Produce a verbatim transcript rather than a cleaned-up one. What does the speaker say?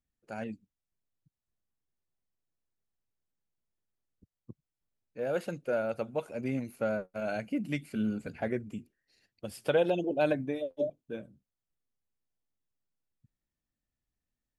انت عايز يا باشا، انت طباخ قديم فاكيد ليك في ال- في الحاجات دي. بس الطريقه اللي انا بقولها لك دي